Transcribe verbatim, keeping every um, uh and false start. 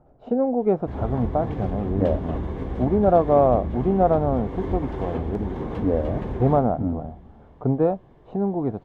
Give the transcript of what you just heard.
신흥국에서 자금이 빠지잖아요. 네. 우리나라가 우리나라는 실적이 좋아요. 예를 들어서 네. 대만은 안 음. 좋아요. 근데 신흥국에서